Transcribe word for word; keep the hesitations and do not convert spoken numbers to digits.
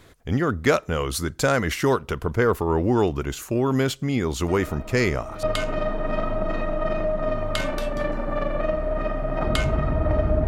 And your gut knows that time is short to prepare for a world that is four missed meals away from chaos.